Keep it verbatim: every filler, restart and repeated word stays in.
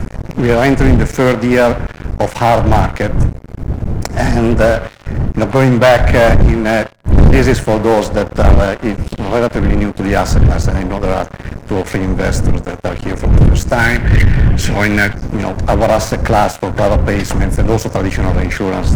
we are entering the third year of hard market. And uh, you know, going back uh, in, uh, this is for those that are uh, relatively new to the asset class, and I know there are two or three investors that are here for the first time. So in uh, you know, our asset class for private placements and also traditional reinsurance